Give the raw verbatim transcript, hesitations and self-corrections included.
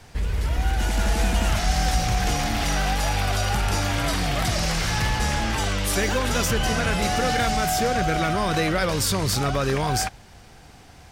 Seconda settimana di programmazione per la nuova dei Rival Sons, Nobody Wants